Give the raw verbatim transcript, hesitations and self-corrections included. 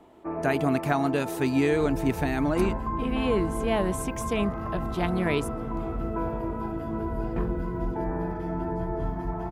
Date on the calendar for you and for your family? It is, yeah, the sixteenth of January.